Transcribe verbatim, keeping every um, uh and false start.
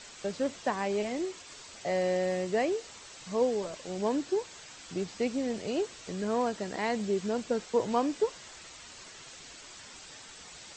فشفت عيان آه جاي هو ومامته بيشتكي من ايه، ان هو كان قاعد بيتنطط فوق مامته